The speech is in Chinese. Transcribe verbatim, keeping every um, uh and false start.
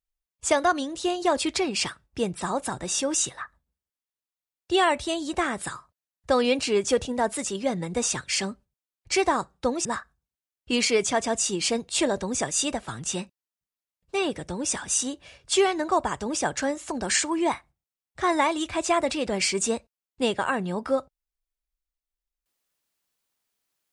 想到明天要去镇上，便早早的休息了。第二天一大早，董云芷就听到自己院门的响声，知道董了，于是悄悄起身去了董小希的房间。那个董小希居然能够把董小川送到书院，看来离开家的这段时间，那个二牛哥